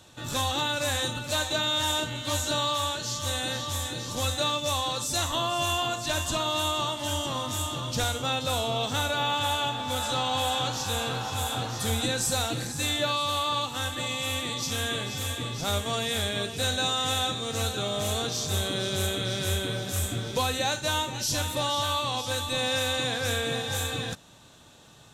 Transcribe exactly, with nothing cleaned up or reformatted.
خواهرت قدم گذاشته خدا واسه حاجتامون، کربلا حرم گذاشته توی سختی ها همیشه هوای دلم رو داشته. بایدم شفا بده